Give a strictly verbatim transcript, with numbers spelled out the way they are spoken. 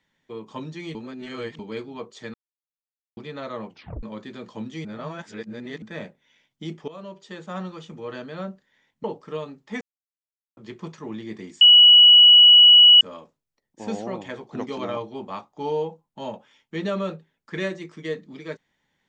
그 검증이 노무니의 외국 업체나 우리나라 어디든 검증이 나와야 되는 일인데 이 보안 업체에서 하는 것이 뭐냐면 또 그런 테스트 리포트를 올리게 돼 있어. 스스로 어, 계속 공격을 그렇구나. 하고 막고 어 왜냐면 그래야지 그게 우리가